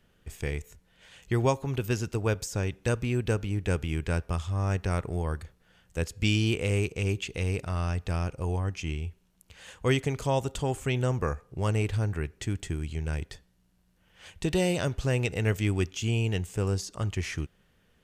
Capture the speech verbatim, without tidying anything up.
faith. You're welcome to visit the website w w w dot baha'i dot org. That's B A H A I dot O R G. Or you can call the toll-free number one eight hundred two two unite. Today I'm playing an interview with Jean and Phyllis Unterschutt.